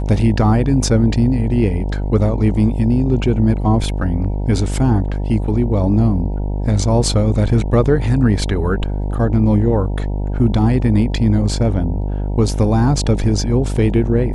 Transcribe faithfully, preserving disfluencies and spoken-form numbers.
That he died in seventeen eighty-eight without leaving any legitimate offspring is a fact equally well known, as also that his brother Henry Stuart, Cardinal York, who died in eighteen oh seven, was the last of his ill-fated race.